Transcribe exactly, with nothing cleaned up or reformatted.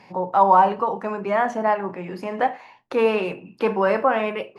o, o algo, o que me pidan hacer algo que yo sienta que, que puede poner